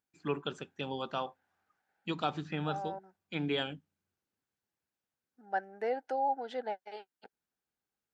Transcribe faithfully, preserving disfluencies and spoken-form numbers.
Explore कर सकते हैं वो बताओ, जो काफ़ी फ़ेमस हो अ, इंडिया में? मंदिर तो मुझे नहीं